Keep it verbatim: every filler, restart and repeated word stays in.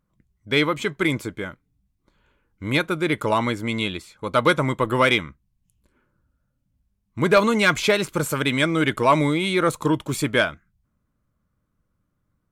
Да и вообще, в принципе, методы рекламы изменились. Вот об этом мы поговорим. Мы давно не общались про современную рекламу и раскрутку себя.